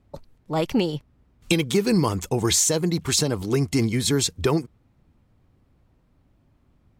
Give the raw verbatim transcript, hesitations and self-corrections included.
like me. In a given month, over seventy percent of LinkedIn users don't